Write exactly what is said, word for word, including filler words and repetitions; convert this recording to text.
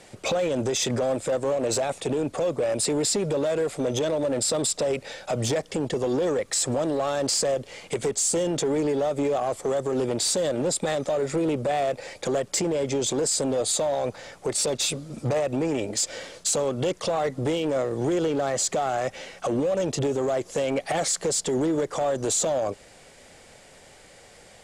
Planned this should go on forever on his afternoon programs, he received a letter from a gentleman in some state objecting to the lyrics. One line said, "If it's sin to really love you, I'll forever live in sin." And this man thought it was really bad to let teenagers listen to a song with such bad meanings. So Dick Clark, being a really nice guy, uh, wanting to do the right thing, asked us to re-record the song.